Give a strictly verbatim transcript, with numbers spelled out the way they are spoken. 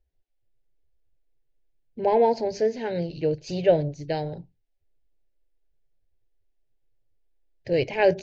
毛毛虫身上有肌肉，你知道吗？对，它有